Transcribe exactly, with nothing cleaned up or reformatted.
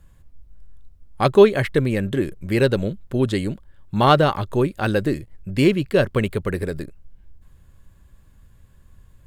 அகோய் அஷ்டமி அன்று விரதமும், பூஜையும் மாதா அகோய் அல்லது தேவிக்கு அர்ப்பணிக்கப்படுகிறது.